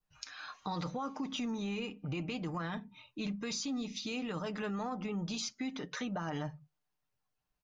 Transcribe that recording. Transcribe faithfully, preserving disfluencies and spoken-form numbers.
En droit coutumier des Bédouins, il peut signifier le règlement d'une dispute tribale.